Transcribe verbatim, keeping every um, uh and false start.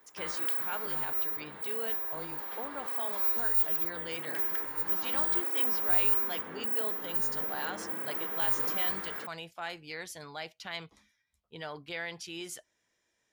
because you probably have to redo it, or you or it'll fall apart a year later. If you don't do things right, like we build things to last, like it lasts ten to twenty-five years and lifetime, you know, guarantees.